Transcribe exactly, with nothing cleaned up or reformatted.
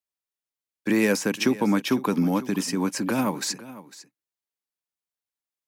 Priėjęs arčiau pamačiau, kad moteris jau atsigavusi.